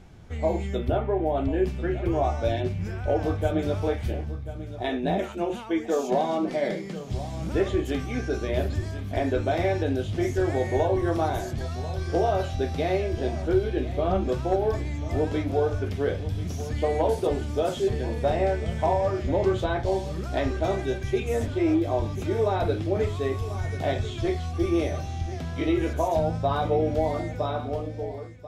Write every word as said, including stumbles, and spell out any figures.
hosts the number one new Christian rock band, Overcoming Affliction, and national speaker Ron Harry. This is a youth event, and the band and the speaker will blow your mind. Plus, the games and food and fun before will be worth the trip. So load those buses and vans, cars, motorcycles, and come to T N T on July the twenty-sixth at six p m You need to call five oh one, five one four